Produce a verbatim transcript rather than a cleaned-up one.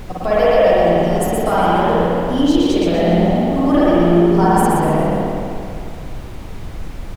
ಪಡೆಗಳಿಂದ ಸಿಪಾಯಿಗಳು ಈ ಶಿಕ್ಷೆಗಳನ್ನು ಕ್ರೂರವೆಂದು ಭಾವಿಸಿದರು.